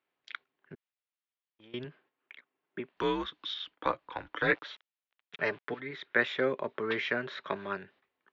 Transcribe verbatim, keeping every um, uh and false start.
in People's Park Complex and Police Special Operations Command.